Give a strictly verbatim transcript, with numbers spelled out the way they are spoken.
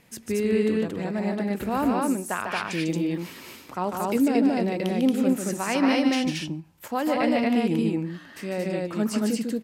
Bild oder permanente Performance dastehen, braucht es immer, immer Energien von zwei Menschen, volle Energien für die Konstitution